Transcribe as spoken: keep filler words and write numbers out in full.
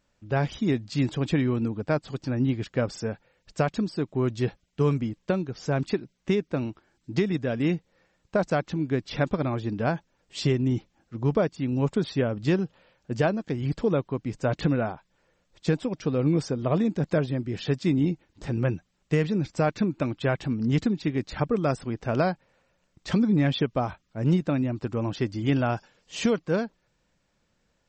다히 진 총칠 요누가 다 촉치나 니기스캅스 자침스 고지 돈비 땅 삼칠 대땅 델리달리 다 자침가 챔파가나진다 셰니 루바치 모트시압질 자나가 이토라 코피 자침라 전속 출렁스 라린타 타르젠비 셔지니 텐men 대빈 자침 땅 자침 니tim치게 차블라스위탈라 참득 냠시바 아니 땅 냠트 조롱셰지 인라 슈르트